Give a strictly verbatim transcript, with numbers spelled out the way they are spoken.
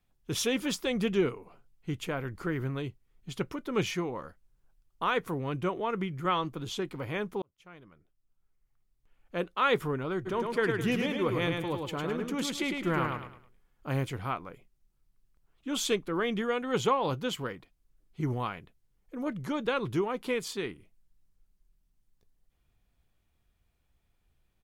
"The safest thing to do," he chattered cravenly, "is to put them ashore. I, for one, don't want to be drowned for the sake of a handful of Chinamen." "And I, for another, don't, don't care, care to give in to a handful of Chinamen to escape drowning," I answered hotly. "You'll sink the Reindeer under us all at this rate," he whined, "and what good that'll do I can't see."